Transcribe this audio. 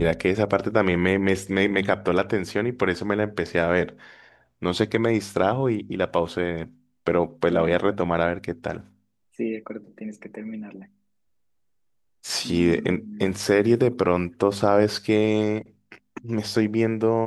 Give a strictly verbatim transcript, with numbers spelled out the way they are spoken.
Mira que esa parte también me, me, me, me captó la atención y por eso me la empecé a ver. No sé qué me distrajo y, y la pausé, pero pues la voy a Sí, retomar a ver qué tal. sí, de acuerdo, tienes que terminarla. Sí, en, Mm, en serie de pronto sabes que me estoy viendo.